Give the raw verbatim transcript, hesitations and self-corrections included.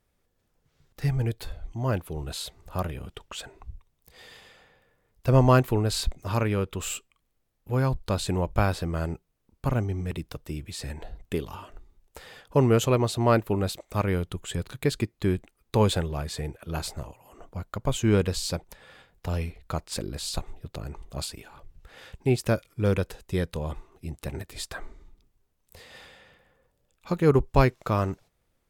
Teemme nyt mindfulness-harjoituksen. Tämä mindfulness-harjoitus voi auttaa sinua pääsemään paremmin meditatiiviseen tilaan. On myös olemassa mindfulness-harjoituksia, jotka keskittyy toisenlaiseen läsnäoloon, vaikkapa syödessä tai katsellessa jotain asiaa. Niistä löydät tietoa internetistä. Hakeudu paikkaan,